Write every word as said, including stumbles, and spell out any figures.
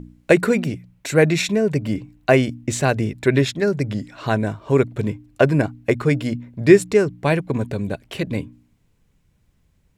ꯑꯩꯈꯣꯏꯒꯤ ꯇ꯭ꯔꯦꯗꯤꯁꯅꯦꯜꯗꯒꯤ ꯑꯩ ꯏꯁꯥꯗꯤ ꯇ꯭ꯔꯦꯗꯤꯁꯅꯦꯜꯗꯒꯤ ꯍꯥꯟꯅ ꯍꯧꯔꯛꯄꯅꯤ ꯑꯗꯨꯅ ꯑꯩꯈꯣꯏꯒꯤ ꯗꯤꯖꯤꯇꯦꯜ ꯄꯥꯏꯔꯛꯄ ꯃꯇꯝꯗ ꯈꯦꯠꯅꯩ꯫